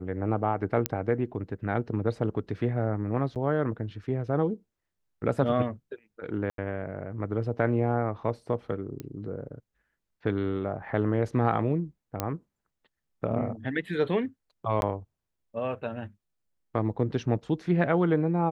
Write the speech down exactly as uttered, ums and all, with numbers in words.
لان انا بعد تالتة اعدادي كنت اتنقلت المدرسه اللي كنت فيها من وانا صغير، ما كانش فيها ثانوي. للاسف اه. اتنقلت لمدرسه تانية خاصه في ال... في الحلميه اسمها امون. تمام. ف امم حلمية الزيتون. اه اه تمام. فما كنتش مبسوط فيها قوي، لان انا